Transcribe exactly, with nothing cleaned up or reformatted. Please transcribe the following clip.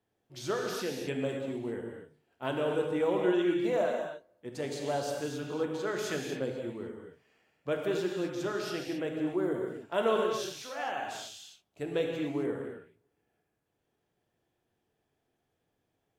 Exertion can make you weary. I know that the older you get, it takes less physical exertion to make you weary. But physical exertion can make you weary. I know that stress can make you weary.